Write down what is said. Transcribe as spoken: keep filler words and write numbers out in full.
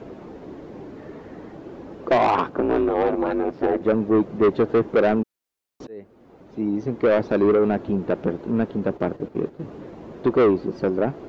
Ah, cómo no, hermano. John Wick, de hecho estoy esperando. Si dicen que va a salir una quinta, una quinta parte, fíjate. ¿Tú qué dices? ¿Saldrá?